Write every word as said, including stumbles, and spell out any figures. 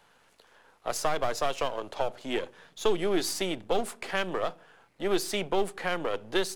a side-by-side shot on top here. So you will see both camera, you will see both camera, this